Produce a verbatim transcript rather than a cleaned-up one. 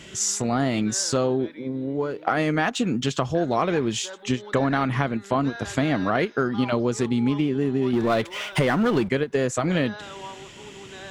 slang. So what I imagine just a whole lot of it was just going out and having fun with the fam, right? Or, you know, was it immediately like, hey, I'm really good at this, I'm gonna